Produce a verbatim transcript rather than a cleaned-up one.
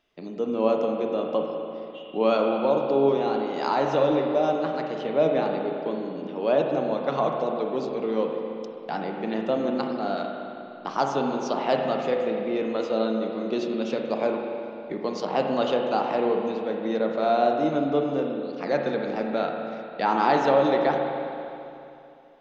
من ضمن هواياتهم جدا الطبخ. و- وبرضه يعني عايز اقول لك بقى ان احنا كشباب يعني بتكون هواياتنا موجهه اكتر للجزء الرياضي. يعني بنهتم ان احنا نحسن من صحتنا بشكل كبير، مثلا يكون جسمنا شكله حلو، يكون صحتنا شكلها حلو بنسبه كبيره. فدي من ضمن الحاجات اللي بنحبها. يعني عايز اقول لك